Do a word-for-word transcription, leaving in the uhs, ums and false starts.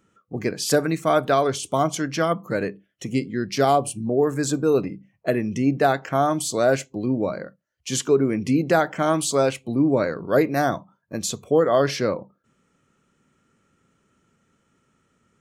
will get a seventy-five dollars sponsored job credit to get your jobs more visibility at Indeed.com slash Blue Wire. Just go to Indeed.com slash Blue Wire right now and support our show.